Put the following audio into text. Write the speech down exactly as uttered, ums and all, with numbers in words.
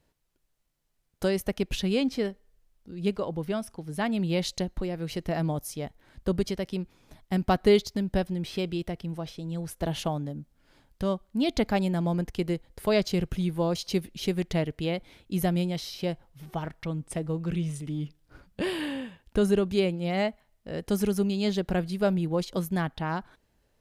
to jest takie przejęcie jego obowiązków, zanim jeszcze pojawią się te emocje. To bycie takim empatycznym, pewnym siebie i takim właśnie nieustraszonym. To nie czekanie na moment, kiedy twoja cierpliwość się wyczerpie i zamieniasz się w warczącego grizzly. To zrobienie, to zrozumienie, że prawdziwa miłość oznacza